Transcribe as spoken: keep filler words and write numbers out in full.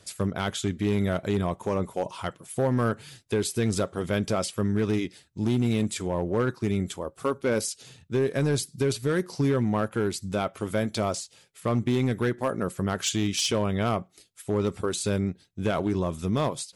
from actually being a, you know, a quote unquote high performer. There's things that prevent us from really leaning into our work, leaning into our purpose. There, and there's, there's very clear markers that prevent us from being a great partner, from actually showing up for the person that we love the most.